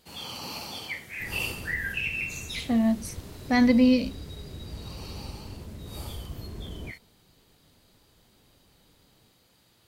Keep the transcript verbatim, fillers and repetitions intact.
Evet. Ben de bir